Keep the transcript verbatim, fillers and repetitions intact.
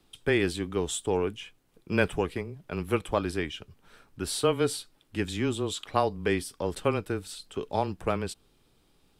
pay-as-you-go storage, networking, and virtualization. This service gives users cloud-based alternatives to on-premise